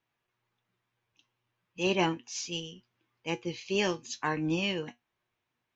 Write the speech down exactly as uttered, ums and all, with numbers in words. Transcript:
They don't see that the fields are new.